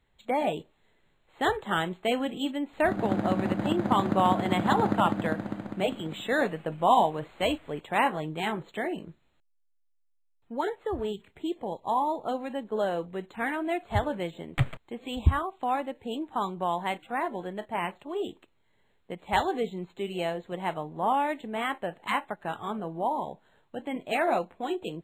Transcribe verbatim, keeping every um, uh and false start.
day. Sometimes they would even circle over the ping-pong ball in a helicopter, making sure that the ball was safely traveling downstream. Once a week, people all over the globe would turn on their televisions to see how far the ping-pong ball had traveled in the past week. The television studios would have a large map of Africa on the wall with an arrow pointing